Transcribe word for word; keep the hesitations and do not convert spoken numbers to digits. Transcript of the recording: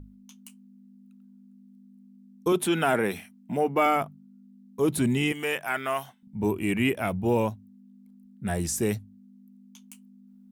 Otu narị mụbaa otu n'ime anọ bụ iri abụọ na ise.